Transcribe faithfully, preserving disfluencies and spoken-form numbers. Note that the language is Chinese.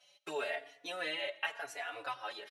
对，因为 Icon C M 刚好也是